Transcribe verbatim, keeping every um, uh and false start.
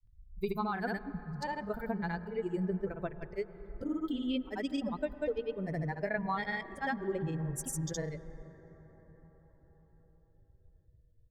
விமானம் அஜர்பைஜான் நகரில் இருந்து புறப்பட்டு துருக்கியின் அதிக மக்கள் தொகை கொண்ட நகரமான இஸ்தான்புலை நோக்கி சென்றது.